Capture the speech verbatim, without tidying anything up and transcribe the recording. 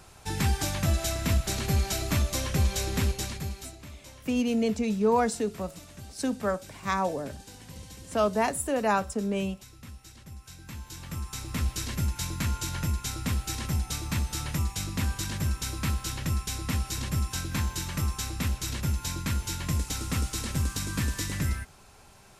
Feeding into your super superpower. So that stood out to me.